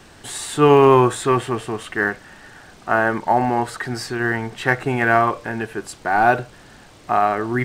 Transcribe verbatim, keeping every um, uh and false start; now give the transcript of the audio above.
so, so, so, so scared. I'm almost considering checking it out, and if it's bad, uh,